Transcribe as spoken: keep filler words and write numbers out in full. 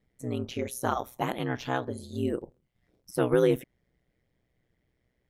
listening to yourself. That inner child is you. So really, if